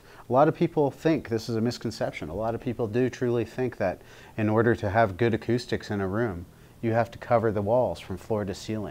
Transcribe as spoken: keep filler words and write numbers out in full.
A lot of people think, this is a misconception, a lot of people do truly think that in order to have good acoustics in a room, you have to cover the walls from floor to ceiling.